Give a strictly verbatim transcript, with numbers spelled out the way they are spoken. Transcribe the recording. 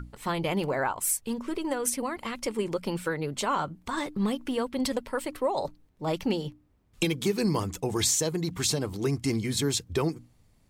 find anywhere else, including those who aren't actively looking for a new job, but might be open to the perfect role, like me. In a given month, over seventy percent of LinkedIn users don't